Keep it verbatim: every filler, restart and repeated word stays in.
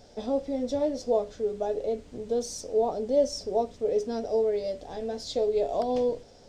I hope you enjoy this walkthrough, but it this wa this walkthrough is not over yet. I must show you all